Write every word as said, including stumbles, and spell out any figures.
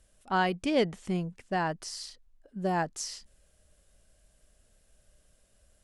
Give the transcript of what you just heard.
I did think that that